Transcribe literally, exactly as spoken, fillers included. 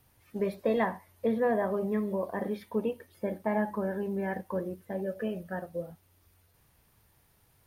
Bestela, ez badago inongo arriskurik, zertarako egin beharko litzaioke enkargua.